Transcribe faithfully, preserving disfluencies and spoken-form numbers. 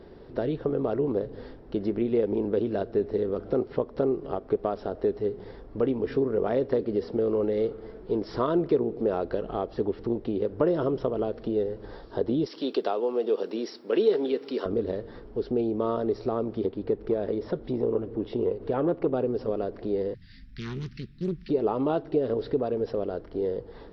तारीख़ हमें मालूम है कि जिब्रील अमीन वही लाते थे, वक्तन फ़क्तन आपके पास आते थे। बड़ी मशहूर रिवायत है कि जिसमें उन्होंने इंसान के रूप में आकर आपसे गुफ्तगू की है, बड़े अहम सवालात किए हैं। हदीस की किताबों में जो हदीस बड़ी अहमियत की हामिल है, उसमें ईमान, इस्लाम की हकीकत क्या है, ये सब चीज़ें उन्होंने पूछी हैं। क़यामत के बारे में सवालात किए हैं, क़यामत के कुर्ब की अलामात क्या हैं, उसके बारे में सवालात किए हैं।